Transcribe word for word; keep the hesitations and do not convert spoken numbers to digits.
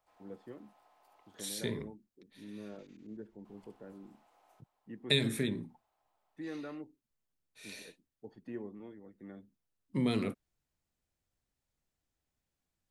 población, pues genera, Sí, ¿no? Una, un descontrol total. Y pues en sí, fin. sí andamos pues, eh, positivos, ¿no? Digo, al final. Bueno,